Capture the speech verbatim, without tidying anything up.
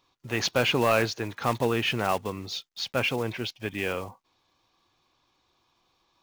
They specialized in compilation albums, special interest video,